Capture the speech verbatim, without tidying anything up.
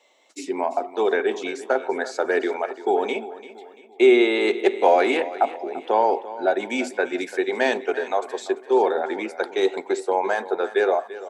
attore e regista come Saverio Marconi, e, e poi appunto la rivista di riferimento del nostro settore, la rivista che in questo momento davvero